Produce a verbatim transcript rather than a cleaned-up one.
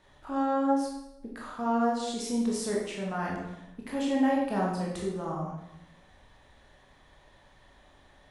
Pause, because she seemed to search your mind, because your nightgowns are too long.